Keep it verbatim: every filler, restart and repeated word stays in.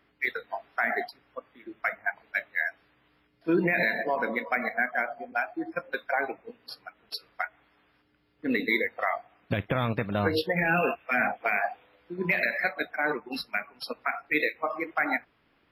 ពេលទៅថតផ្សាយទៅជិះផុតពីបញ្ហាបែបយ៉ាងគឺអ្នកដែលធ្លាប់តែមានបញ្ហាការធ្វើឡើងគឺស្ថិតនៅក្រៅរង្វង់សមាគមសិល្បៈខ្ញុំនិយាយដោយត្រង់ដោយត្រង់តែម្ដងដូច្នេះហើយបាទបាទគឺអ្នកដែលស្ថិតនៅក្រៅរង្វង់សមាគមសិល្បៈពេលដែលគាត់មានបញ្ហា